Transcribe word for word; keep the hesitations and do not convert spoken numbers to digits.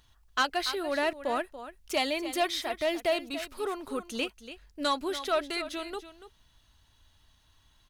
আকাশে ওড়ার পর চ্যালেঞ্জার শাটলটায় বিস্ফোরণ ঘটলে নভশ্চরদের জন্য